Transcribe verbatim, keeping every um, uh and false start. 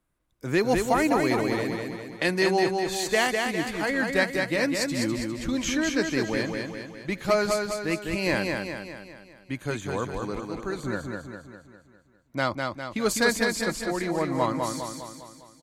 They will, they will find, find a way to win, win and they, and will, they will stack, stack the entire, entire deck, deck against, against you to ensure that they win, win because, because they can, can because you're a political, political prisoner. prisoner. Now, now, he was sentenced to forty-one months